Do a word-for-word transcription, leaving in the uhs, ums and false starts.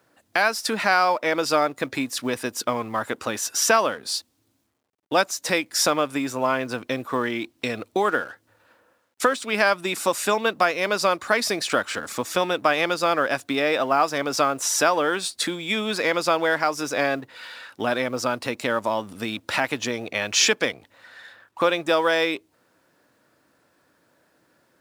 as to how Amazon competes with its own marketplace sellers. Let's take some of these lines of inquiry in order. First, we have the Fulfillment by Amazon pricing structure. Fulfillment by Amazon, or F B A, allows Amazon sellers to use Amazon warehouses and let Amazon take care of all the packaging and shipping. Quoting Del Rey,